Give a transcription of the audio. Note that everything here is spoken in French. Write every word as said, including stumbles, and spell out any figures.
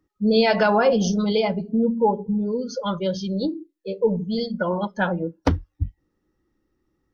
Neagawa est jumelée avec Newport News en Virginie et Oakville dans l'Ontario.